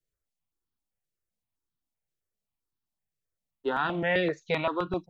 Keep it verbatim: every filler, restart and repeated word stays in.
यार मैं इसके अलावा तो